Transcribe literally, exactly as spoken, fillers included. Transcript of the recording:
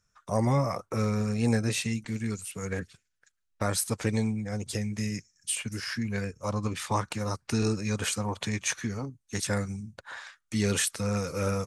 Ama e, yine de şeyi görüyoruz böyle. Verstappen'in yani kendi sürüşüyle arada bir fark yarattığı yarışlar ortaya çıkıyor. Geçen bir yarışta